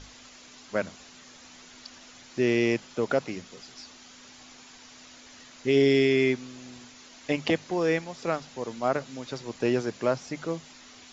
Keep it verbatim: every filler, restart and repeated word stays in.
Bueno, te toca a ti entonces. Eh, ¿en qué podemos transformar muchas botellas de plástico?